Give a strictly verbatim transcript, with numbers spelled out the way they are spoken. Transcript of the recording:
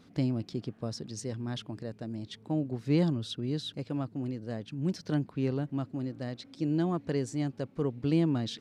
tenho aqui que posso dizer mais concretamente com o governo suíço é que é uma comunidade muito tranquila, uma comunidade que não apresenta problemas